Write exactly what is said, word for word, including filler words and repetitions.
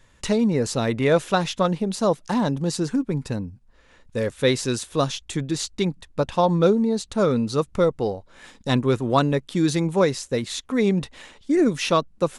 simultaneous idea flashed on himself and Missus Hoopington. Their faces flushed to distinct but harmonious tones of purple, and with one accusing voice they screamed, "You've shot the